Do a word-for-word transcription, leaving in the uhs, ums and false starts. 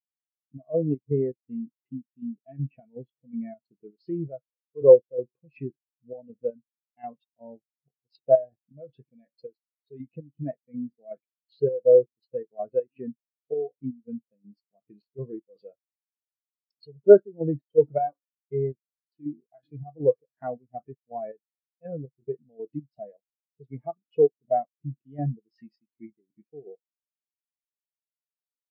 not only hears the P C M channels coming out of the receiver, but also pushes one of them out of the spare motor connectors, so you can connect things like servos for stabilization, or even things like a discovery buzzer. So the first thing we'll need to talk about is to actually have a look at how we have this wired in a little bit more detail, because we haven't talked about P P M with the C C three D before.